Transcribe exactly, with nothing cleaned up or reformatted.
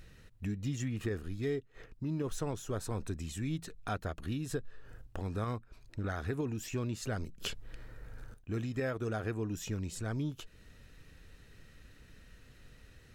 du dix-huit février mille neuf cent soixante-dix-huit à Tabriz pendant la Révolution islamique. Le leader de la Révolution islamique